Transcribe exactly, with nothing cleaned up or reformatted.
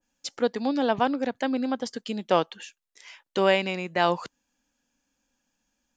προτιμούν να λαμβάνουν γραπτά μηνύματα στο κινητό τους. Το ενενήντα οκτώ